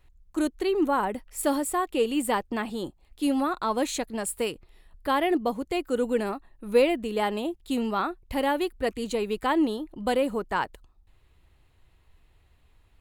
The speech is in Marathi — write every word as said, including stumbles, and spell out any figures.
कृत्रिम वाढ सहसा केली जात नाही किंवा आवश्यक नसते, कारण बहुतेक रुग्ण वेळ दिल्याने किंवा ठराविक प्रतिजैविकांनी बरे होतात.